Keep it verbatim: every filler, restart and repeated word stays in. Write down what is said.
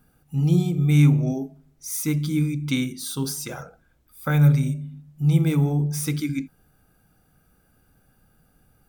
Numéro sécurité sociale. Finally, numéro sécurité